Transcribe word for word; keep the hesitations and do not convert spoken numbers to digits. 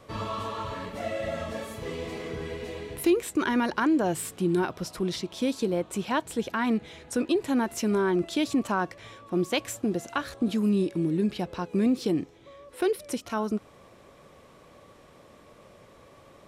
Pfingsten einmal anders. Die Neuapostolische Kirche lädt Sie herzlich ein zum Internationalen Kirchentag vom sechsten bis achten Juni im Olympiapark München. fünfzigtausend